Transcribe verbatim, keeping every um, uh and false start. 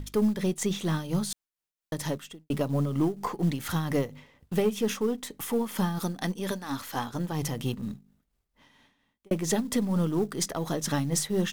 Richtung dreht sich Lajos anderthalbstündiger Monolog um die Frage, welche Schuld Vorfahren an ihre Nachfahren weitergeben. Der gesamte Monolog ist auch als reines Hörspiel